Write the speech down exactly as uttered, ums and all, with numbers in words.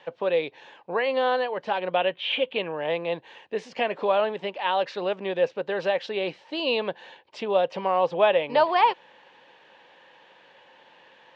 to put a ring on it. We're talking about a chicken ring, and this is kind of cool. I don't even think Alex or Liv knew this, but there's actually a theme to uh, tomorrow's wedding. No way.